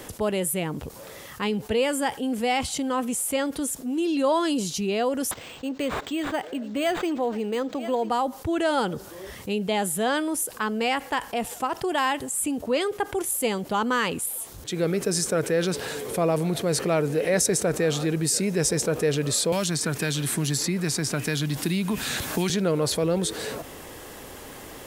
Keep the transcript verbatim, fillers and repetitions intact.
Por exemplo, a empresa investe novecentos milhões de euros em pesquisa e desenvolvimento global por ano. Em dez anos, a meta é faturar cinquenta por cento a mais. Antigamente as estratégias falavam muito mais claro, essa estratégia de herbicida, essa estratégia de soja, essa estratégia de fungicida, essa estratégia de trigo. Hoje não, nós falamos